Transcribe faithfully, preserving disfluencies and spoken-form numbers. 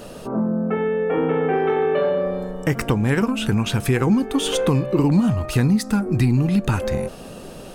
Εκ το μέρος ενός αφιερώματος στον Ρουμάνο πιανίστα Ντίνου Λιπάτη.